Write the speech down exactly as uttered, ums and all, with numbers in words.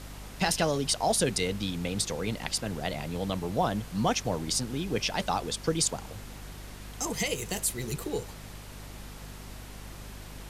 Pascal Alixe also did the main story in X-Men Red Annual Number one much more recently, which I thought was pretty swell. Oh hey, that's really cool.